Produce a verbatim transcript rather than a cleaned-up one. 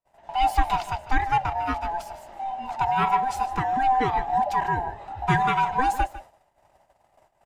Paso del sector de terminal de buses. Terminal de buses de Luis Melo, mucho robo. De una vergüenza.